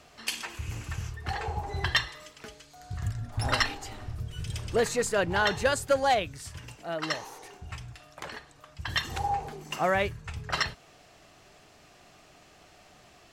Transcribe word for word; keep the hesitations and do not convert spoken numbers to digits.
All right. Let's just, uh, now just the legs, uh, lift. All right.